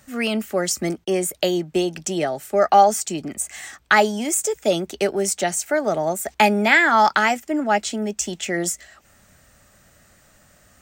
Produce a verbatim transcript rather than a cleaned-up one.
Reinforcement is a big deal for all students. I used to think it was just for littles, and now I've been watching the teachers